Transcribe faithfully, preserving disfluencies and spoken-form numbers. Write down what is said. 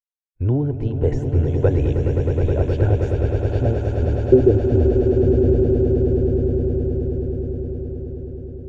Nur die Besten überleben, die am stärksten, schnellsten oder